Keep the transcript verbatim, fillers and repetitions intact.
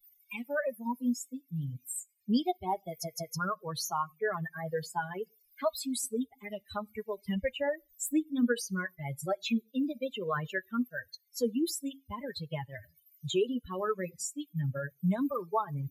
Ever-evolving sleep needs. Need a bed that's warmer or softer on either side? Helps you sleep at a comfortable temperature? Sleep Number Smart Beds let you individualize your comfort, so you sleep better together. J D Power ranked Sleep Number number one in